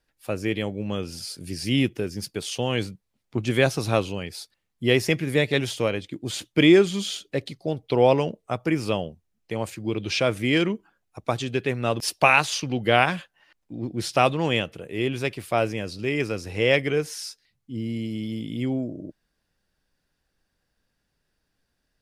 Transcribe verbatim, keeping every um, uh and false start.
fazerem algumas visitas, inspeções, por diversas razões. E aí sempre vem aquela história de que os presos é que controlam a prisão. Tem uma figura do chaveiro, a partir de determinado espaço, lugar, o, o Estado não entra. Eles é que fazem as leis, as regras, e, e o